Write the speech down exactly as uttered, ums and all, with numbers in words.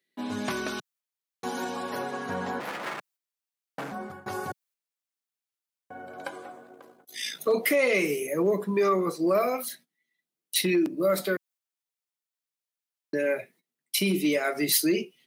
Okay, I welcome you all with love to Lost Art uh, T V, obviously.